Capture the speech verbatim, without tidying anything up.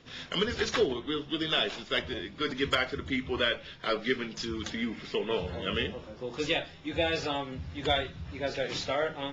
I mean, it's, it's cool. It's really, really nice. It's like the, good to get back to the people that I've given to to you for so long. You know what I mean? Okay, cool. Cause yeah, you guys, um, you got you guys got your start. Um